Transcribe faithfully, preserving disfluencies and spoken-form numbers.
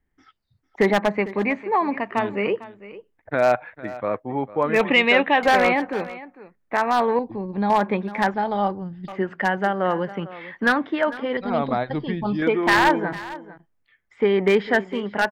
Se eu já passei por isso? Não, nunca casei. Ah, tem que falar pro, pro homem. Meu primeiro casamento. Tá maluco? Não, ó, tem que casar logo. Preciso casar logo, assim. Não que eu queira também, porque assim, quando você casa, você deixa assim, pra